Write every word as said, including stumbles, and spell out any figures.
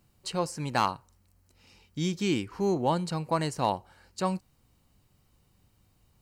채웠습니다. 이 기 후 원 정권에서 정